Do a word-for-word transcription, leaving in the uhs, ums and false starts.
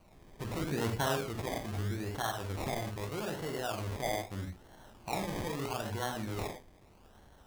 particularly types of testing would be the topic of ten, but we're going to take it out of the test, and I want to show you how to download